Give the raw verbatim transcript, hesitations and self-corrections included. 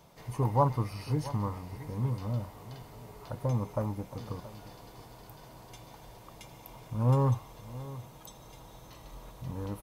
Еще в ванту сжечь, может быть, я не знаю. Хотя мы так где-то тут. Ну,